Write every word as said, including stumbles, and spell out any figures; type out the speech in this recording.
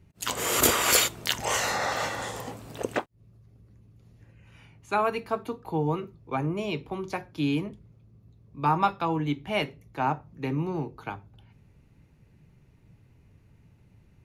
สวัสดีครับทุกคนวันนี้ผมจะกินมาม่าเกาหลีเผ็ดกับแดมมูครับ